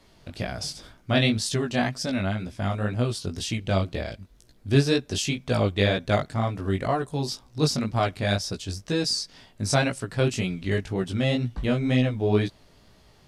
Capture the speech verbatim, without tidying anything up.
Podcast. My name is Stuart Jackson, and I'm the founder and host of The Sheepdog Dad. Visit the sheepdog dad dot com to read articles, listen to podcasts such as this, and sign up for coaching geared towards men, young men, and boys